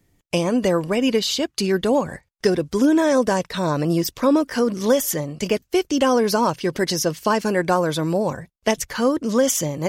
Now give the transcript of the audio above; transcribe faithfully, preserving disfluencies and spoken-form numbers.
And they're ready to ship to your door. Go to Blue Nile dot com and use promo code LISTEN to get fifty dollars off your purchase of five hundred dollars or more. That's code LISTEN at